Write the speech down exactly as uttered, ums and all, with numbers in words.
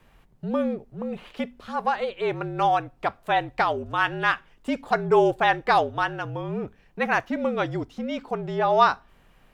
มึงมึงคิดภาพว่าไอเอมันนอนกับแฟนเก่ามันน่ะที่คอนโดแฟนเก่ามันน่ะมึงในขณะที่มึงอ่ะอยู่ที่นี่คนเดียวอ่ะ